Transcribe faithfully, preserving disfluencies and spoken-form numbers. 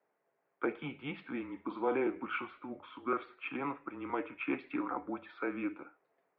Такие действия не позволяют большинству государств-членов принимать участие в работе Совета.